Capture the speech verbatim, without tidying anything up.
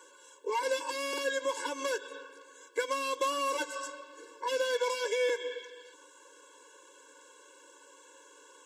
وعلى آل محمد كما باركت على إبراهيم